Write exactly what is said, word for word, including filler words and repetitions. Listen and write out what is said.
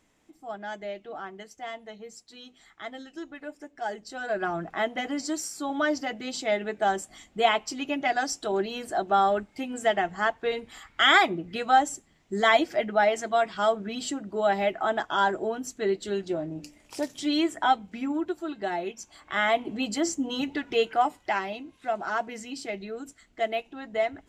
fauna there to understand the history and a little bit of the culture around, and there is just so much that they share with us. They actually can tell us stories about things that have happened and give us life advice about how we should go ahead on our own spiritual journey. So trees are beautiful guides, and we just need to take off time from our busy schedules, connect with them